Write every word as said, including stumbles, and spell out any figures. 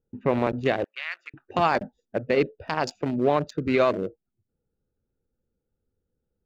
from a gigantic pipe that they pass from one to the other.